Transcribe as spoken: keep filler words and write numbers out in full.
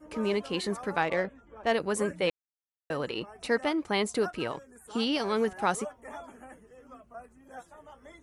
communications provider that it wasn't their ability. Turpin plans to appeal. He, along with prosecutors,